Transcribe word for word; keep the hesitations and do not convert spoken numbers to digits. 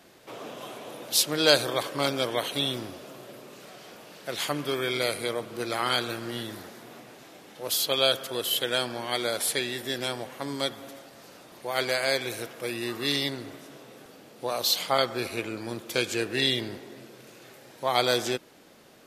بسم الله الرحمن الرحيم. الحمد لله رب العالمين، والصلاة والسلام على سيدنا محمد وعلى آله الطيبين وأصحابه المنتجبين وعلى